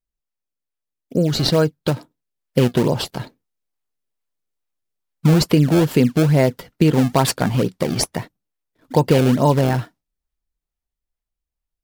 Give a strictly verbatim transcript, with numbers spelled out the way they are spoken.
Uusi soitto, ei tulosta. Muistin Gulfin puheet pirun paskan heittäjistä. Kokeilin ovea.